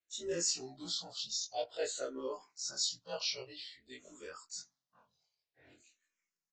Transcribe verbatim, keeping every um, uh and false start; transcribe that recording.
qui naissant de son fils. Après sa mort, sa supercherie fut découverte.